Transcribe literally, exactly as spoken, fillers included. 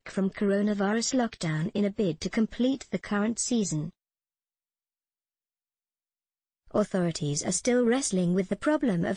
from coronavirus lockdown in a bid to complete the current season. Authorities are still wrestling with the problem of